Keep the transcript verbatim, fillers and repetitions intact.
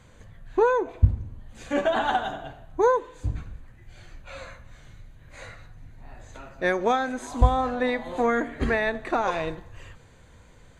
Woo! Woo! And one small leap for mankind.